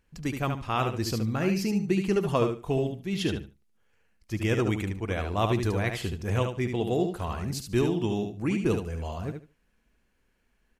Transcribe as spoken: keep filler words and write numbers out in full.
to become part of this amazing beacon of hope called Vision. Together we can put our love into action to help people of all kinds build or rebuild their life.